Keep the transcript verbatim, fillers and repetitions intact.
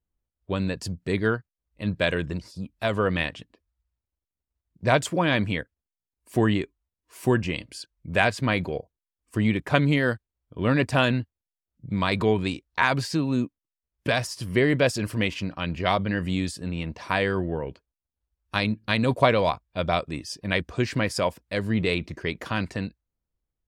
one that's bigger and better than he ever imagined. That's why I'm here, for you, for James. That's my goal, for you to come here, learn a ton. My goal, the absolute best, very best information on job interviews in the entire world. I, I know quite a lot about these, and I push myself every day to create content